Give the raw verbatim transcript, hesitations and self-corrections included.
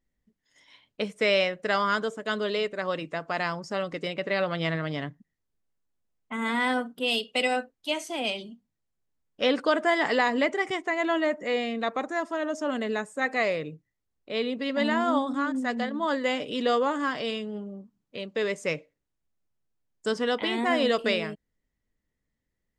Este, trabajando, sacando letras ahorita para un salón que tiene que entregarlo mañana en la mañana. Ah, ok, pero ¿qué hace él? Él corta la- las letras que están en, los let- en la parte de afuera de los salones, las saca él. Él imprime la hoja, saca el Mm, molde y lo baja en, en P V C. Entonces lo pintan ah, y lo pegan. ok.